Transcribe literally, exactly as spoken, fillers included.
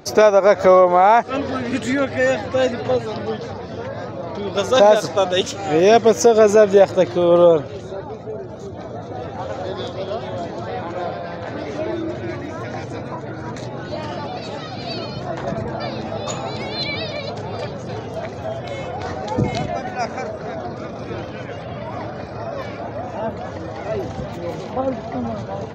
ستا دغه کوم ویډیو کې خدای دې پزم تو غضب اخته دی یا په څه غضب دې اخته کورور